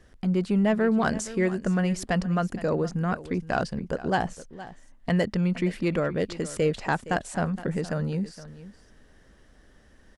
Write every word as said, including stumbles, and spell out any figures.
And did you never did you once never hear once that the money spent a month ago was not three thousand, but less, and that Dmitry Fyodorovich has saved half that sum for his own use?